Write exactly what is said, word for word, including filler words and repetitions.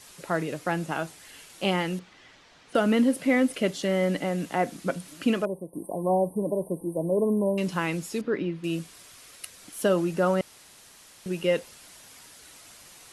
party at a friend's house. And so I'm in his parents' kitchen, and I, peanut butter cookies. I love peanut butter cookies. I made them a million times, super easy. So we go in, we get